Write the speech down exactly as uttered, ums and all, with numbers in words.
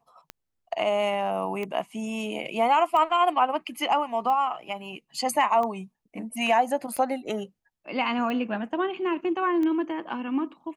آه ويبقى فيه يعني اعرف عنها عنها معلومات كتير قوي. الموضوع يعني شاسع قوي. انتي عايزة توصلي لايه؟ لا انا هقول لك بقى، بس طبعا احنا عارفين طبعا ان هم ثلاث اهرامات خوف